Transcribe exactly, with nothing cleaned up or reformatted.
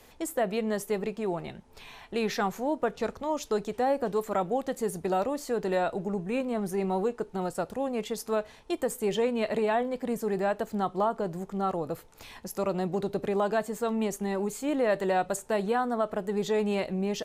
и стабильности в регионе. Ли Шанфу подчеркнул, что Китай готов работать с Беларусью для углубления взаимовыгодного сотрудничества и достижения реальных результатов на благо двух народов. Стороны будут прилагать совместные усилия для постоянного продвижения меж